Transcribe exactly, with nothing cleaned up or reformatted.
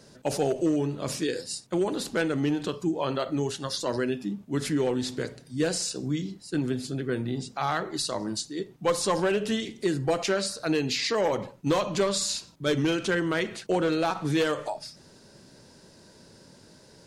of our own affairs. I want to spend a minute or two on that notion of sovereignty, which we all respect. Yes, we, Saint Vincent and the Grenadines, are a sovereign state, but sovereignty is buttressed and ensured not just by military might or the lack thereof,